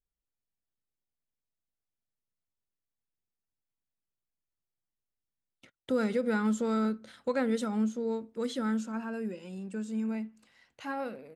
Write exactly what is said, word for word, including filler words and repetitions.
对，就比方说，我感觉小红书我喜欢刷它的原因，就是因为它